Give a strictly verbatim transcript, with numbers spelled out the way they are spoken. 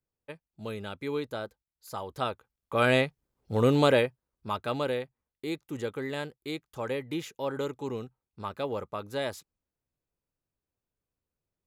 मैनापी वयतात सावथाक कळ्ळें म्हणून मरे म्हाका मरे एक तुज्या कडल्यान एक थोडे डीश ऑर्डर करून म्हाका व्हरपाक जाय आस.